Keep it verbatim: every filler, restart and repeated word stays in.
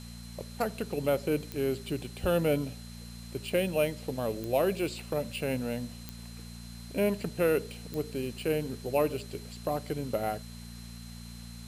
A practical method is to determine the chain length from our largest front chain ring and compare it with the chain, the largest sprocket in back.